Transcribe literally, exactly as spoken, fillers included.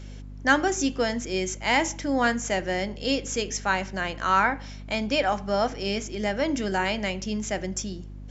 Number sequence is S two one seven eight six five nine R and date of birth is eleven July nineteen seventy